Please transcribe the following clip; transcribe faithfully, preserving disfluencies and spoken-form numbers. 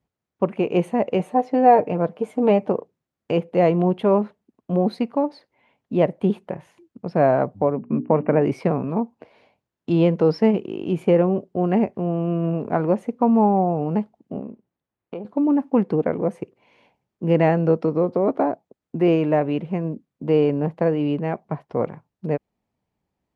Porque esa esa ciudad, en Barquisimeto, este, hay muchos músicos y artistas, o sea, por por tradición, ¿no? Y entonces hi hicieron una un algo así como una un es como una escultura, algo así, grandotototota de la Virgen de Nuestra Divina Pastora, de